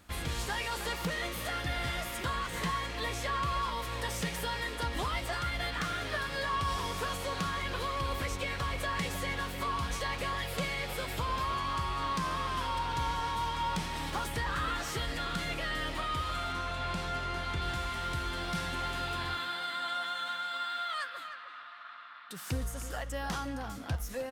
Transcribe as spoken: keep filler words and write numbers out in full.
Steig aus der Finsternis, wach endlich auf. Das Schicksal nimmt ab heute einen anderen Lauf. Hörst du meinen Ruf? Ich geh weiter, ich seh nach vorn, stärker als je zuvor. Aus der Asche neu geboren. Du fühlst das Leid der anderen, als wäre